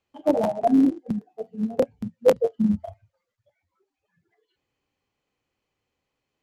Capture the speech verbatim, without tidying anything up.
colaboran en los pequeños edificios de Quinta.